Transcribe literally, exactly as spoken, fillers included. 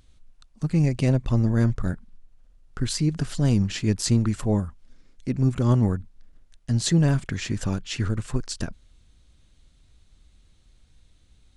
Looking again upon the rampart, perceived the flame she had seen before. It moved onward, and soon after she thought she heard a footstep.